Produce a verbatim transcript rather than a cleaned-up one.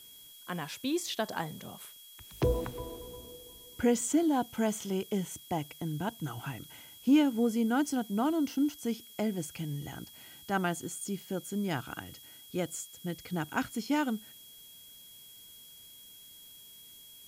Anna Spieß, Stadt Allendorf. Priscilla Presley is back in Bad Nauheim. Hier, wo sie neunzehnhundertneunundfünfzig Elvis kennenlernt. Damals ist sie vierzehn Jahre alt. Jetzt, mit knapp achtzig Jahren,